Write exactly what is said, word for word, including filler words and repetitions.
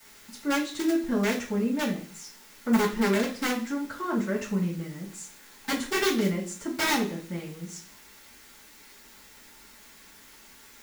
Spread to the pillar twenty minutes. From the pillar to Drumcondra twenty minutes. And twenty minutes to buy the things.